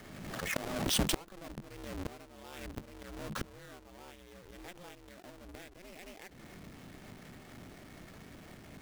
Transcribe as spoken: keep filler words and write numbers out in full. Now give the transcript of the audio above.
So talk about putting your blood on the line and putting your whole career on the line. You're, you're headlining your own event. Any, any